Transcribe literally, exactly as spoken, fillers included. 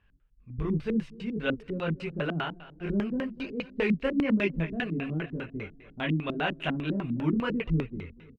ब्रुसेल्सची रस्त्यावरची कला रंगांची एक चैतन्यमय छटा निर्माण करते आणि मला चांगल्या मूडमध्ये ठेवते.